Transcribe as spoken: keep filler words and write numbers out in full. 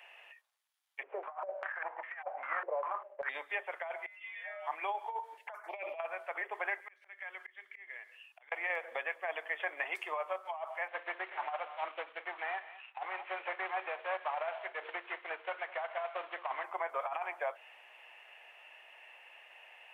इसको यूपीए सरकार की हम लोगों को इसका पूरा अंदाज है, तभी तो बजट में इस तरह के एलोकेशन किए गए। अगर ये बजट में एलोकेशन नहीं किया होता तो आप कह सकते थे कि हमारा काम सेंसिटिव नहीं है, हम इनसेंसिटिव है। जैसे महाराष्ट्र के डिप्टी चीफ मिनिस्टर ने क्या कहा था, उनके कमेंट को मैं दोहराना नहीं चाहता।